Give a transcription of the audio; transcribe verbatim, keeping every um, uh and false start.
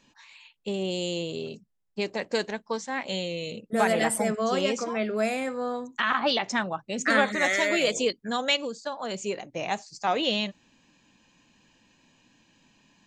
Eh, ¿qué otra, qué otra cosa? Eh, Lo de la cebolla con, con el huevo. Ay, la changua. Tienes que probarte una changua y decir, no me gustó, o decir, vea, esto está bien.